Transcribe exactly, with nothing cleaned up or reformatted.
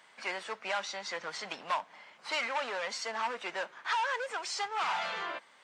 觉得说不要伸舌头是礼貌，所以如果有人伸，他会觉得哈你怎么伸了？